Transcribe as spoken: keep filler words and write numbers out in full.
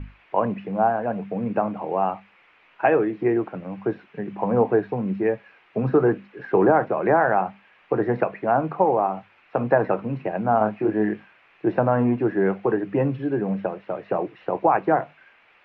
保你平安啊，让你鸿运当头啊。还有一些就可能会朋友会送你一些红色的手链、脚链啊，或者是小平安扣啊，上面带个小铜钱呐、啊，就是就相当于就是或者是编织的这种小小小小挂件儿。